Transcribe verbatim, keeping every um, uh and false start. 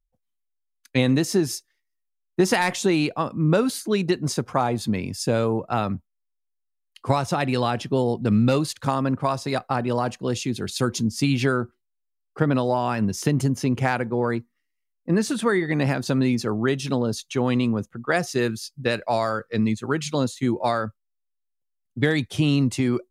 And this is, this actually uh, mostly didn't surprise me. So um, cross-ideological, the most common cross-ideological issues are search and seizure, criminal law, and the sentencing category. And this is where you're going to have some of these originalists joining with progressives that are, and these originalists who are very keen to